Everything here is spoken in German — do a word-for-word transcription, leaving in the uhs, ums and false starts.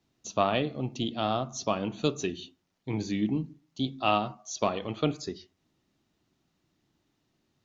zwei und die A zweiundvierzig, im Süden die A zweiundfünfzig.